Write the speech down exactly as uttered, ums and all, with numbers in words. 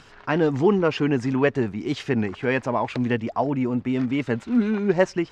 Eine wunderschöne Silhouette, wie ich finde. Ich höre jetzt aber auch schon wieder die Audi- und B M W-Fans. Äh, hässlich.